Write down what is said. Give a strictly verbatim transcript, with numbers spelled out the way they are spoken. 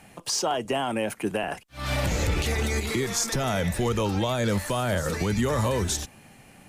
upside down after that. It's time for The Line of Fire with your host,